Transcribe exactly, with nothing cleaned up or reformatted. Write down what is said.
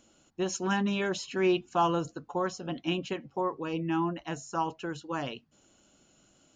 This linear street follows the course of an ancient portway known as Salters Way.